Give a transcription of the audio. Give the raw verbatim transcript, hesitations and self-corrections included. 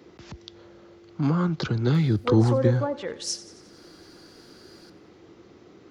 мантры на ютубе